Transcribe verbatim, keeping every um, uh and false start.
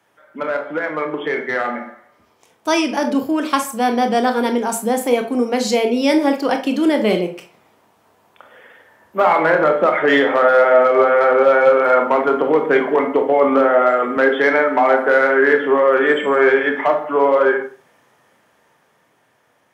من أفلام المشاركة. طيب الدخول حسب ما بلغنا من أصداء سيكون مجانيا، هل تؤكدون ذلك؟ نعم هذا صحيح، الدخول سيكون دخول مجانا، معناتها يتحصلوا